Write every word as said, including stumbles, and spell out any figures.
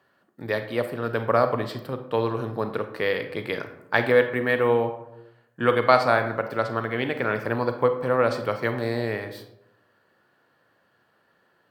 de aquí a final de temporada, por insisto, todos los encuentros que, que quedan. Hay que ver primero lo que pasa en el partido de la semana que viene, que analizaremos después, pero la situación es